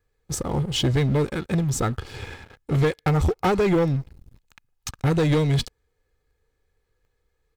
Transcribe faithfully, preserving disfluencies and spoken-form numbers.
שבעים, לא, אין, אין לי מושג. ואנחנו עד היום, עד היום יש